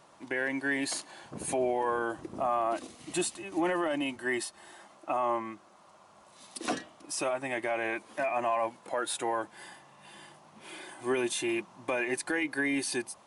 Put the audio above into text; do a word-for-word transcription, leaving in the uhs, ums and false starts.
bearing grease for uh, just whenever I need grease. Um, so I think I got it at an auto parts store, really cheap, but it's great grease. It's